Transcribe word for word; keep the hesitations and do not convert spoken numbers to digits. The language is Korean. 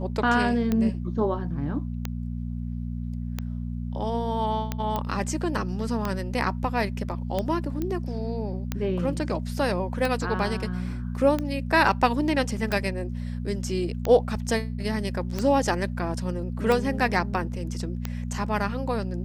어떻게 네. 오빠는 무서워하나요? 어 아직은 안 무서워하는데 아빠가 이렇게 막 엄하게 혼내고 그런 네. 적이 없어요. 그래가지고 만약에 아, 그러니까 아빠가 혼내면 제 생각에는 왠지 어 갑자기 하니까 무서워하지 않을까 저는 그런 생각이 음, 아빠한테 이제 좀 잡아라 한 거였는데